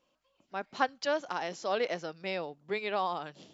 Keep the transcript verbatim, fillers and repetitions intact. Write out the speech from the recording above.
my punches are as solid as a male bring it on